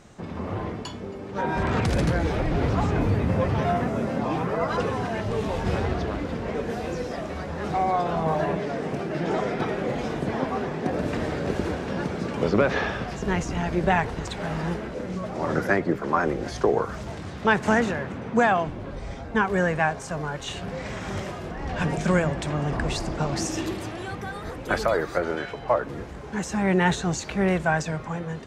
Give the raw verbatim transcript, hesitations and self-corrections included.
Elizabeth. It's nice to have you back, Mister President. I wanted to thank you for minding the store. My pleasure. Well, not really that so much. I'm thrilled to relinquish the post. I saw your presidential pardon. I saw your national security advisor appointment.